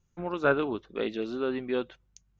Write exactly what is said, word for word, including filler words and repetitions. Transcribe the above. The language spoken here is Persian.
رو زده بود و اجازه دادیم بیاد